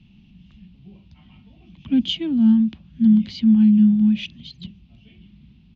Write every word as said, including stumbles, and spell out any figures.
включи лампу на максимальную мощность